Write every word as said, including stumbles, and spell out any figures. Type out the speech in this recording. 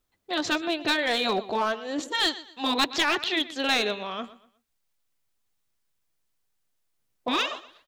没有生命跟人有关，是某个家具之类的吗？啊，